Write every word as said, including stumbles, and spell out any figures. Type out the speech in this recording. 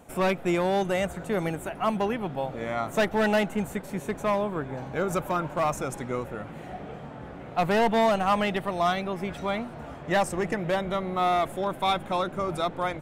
It's like the old answer too. I mean, it's unbelievable. Yeah. It's like we're in nineteen sixty-six all over again. It was a fun process to go through. Available in how many different line angles each way? Yeah, so we can bend them uh, four or five color codes upright and